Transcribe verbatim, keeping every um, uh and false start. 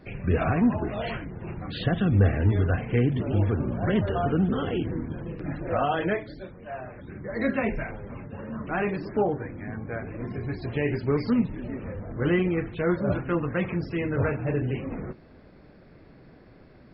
behind which sat a man with a head even redder than mine. Right, next. Good day, sir. My name is Spaulding, and uh, this is Mister Jabez Wilson, willing, if chosen, to fill the vacancy in the Red-Headed League.